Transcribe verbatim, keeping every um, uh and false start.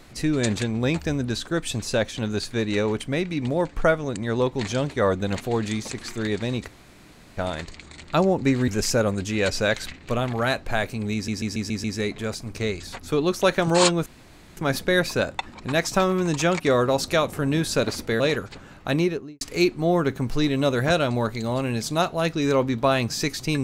two engine linked in the description section of this video, which may be more prevalent in your local junkyard than a four G sixty-three of any kind. I won't be reading this set on the G S X, but I'm rat packing these these eight just in case. So it looks like I'm rolling with my spare set, and next time I'm in the junkyard I'll scout for a new set of spare later. I need at least eight more to complete another head I'm working on, and it's not likely that I'll be buying sixteen